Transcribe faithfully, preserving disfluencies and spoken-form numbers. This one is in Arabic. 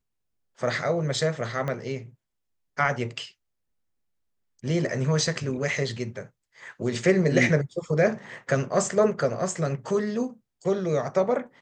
فراح اول ما شاف راح عمل ايه؟ قعد يبكي. ليه؟ لان هو شكله وحش جدا. والفيلم اللي احنا امم. بنشوفه ده كان اصلا كان اصلا كله كله يعتبر